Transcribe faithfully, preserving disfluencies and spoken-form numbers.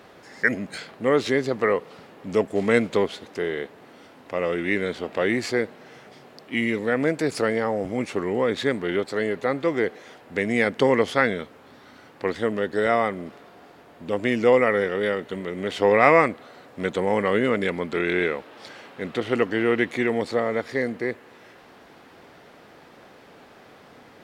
no residencia, pero documentos este, para vivir en esos países. Y realmente extrañamos mucho el Uruguay siempre. Yo extrañé tanto que venía todos los años. Por ejemplo, me quedaban dos mil dólares que me sobraban, me tomaba un avión y venía a Montevideo. Entonces lo que yo le quiero mostrar a la gente